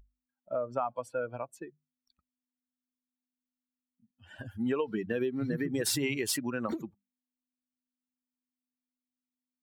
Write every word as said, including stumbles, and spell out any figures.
v zápase v Hradci? Mělo by, nevím, nevím jestli, jestli bude nastup.